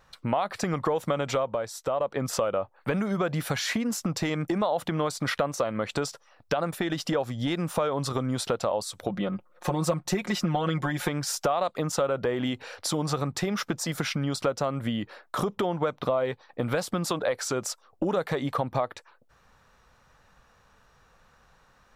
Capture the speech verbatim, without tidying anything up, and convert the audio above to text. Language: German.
Marketing und Growth Manager bei Startup Insider. Wenn du über die verschiedensten Themen immer auf dem neuesten Stand sein möchtest, dann empfehle ich dir auf jeden Fall, unsere Newsletter auszuprobieren. Von unserem täglichen Morning Briefing Startup Insider Daily zu unseren themenspezifischen Newslettern wie Krypto und Web drei, Investments und Exits oder K I Kompakt